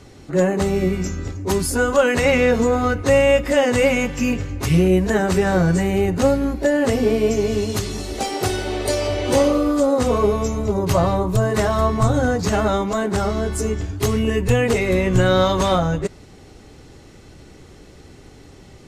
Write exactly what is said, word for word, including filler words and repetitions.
गणे उसवणे होते खरे की हे नव्याने गुंतणे हो बावऱ्या माझ्या मनाचे उलगडे नावा